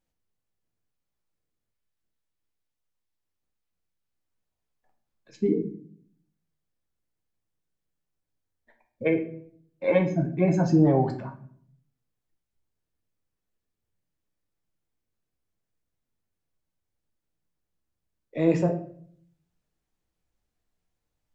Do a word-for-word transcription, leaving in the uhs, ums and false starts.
Sí, eh, esa, esa sí me gusta. Esa,